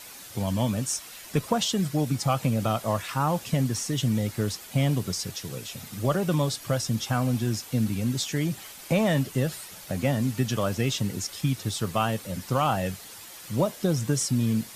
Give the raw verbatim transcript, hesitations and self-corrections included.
couple of moments. The questions we'll be talking about are how can decision makers handle the situation? What are the most pressing challenges in the industry? And if, again, digitalization is key to survive and thrive, what does this mean